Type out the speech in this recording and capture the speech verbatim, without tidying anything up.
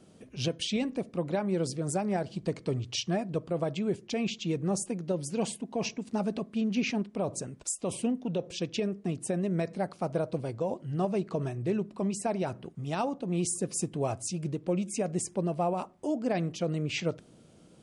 że przyjęte w programie rozwiązania architektoniczne doprowadziły w części jednostek do wzrostu kosztów nawet o pięćdziesiąt procent w stosunku do przeciętnej ceny metra kwadratowego nowej komendy lub komisariatu. Miało to miejsce w sytuacji, gdy policja dysponowała ograniczonymi środkami